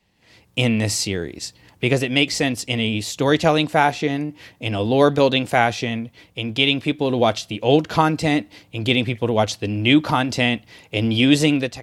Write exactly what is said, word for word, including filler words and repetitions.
in this series, because it makes sense in a storytelling fashion, in a lore building fashion, in getting people to watch the old content, in getting people to watch the new content, and using the technology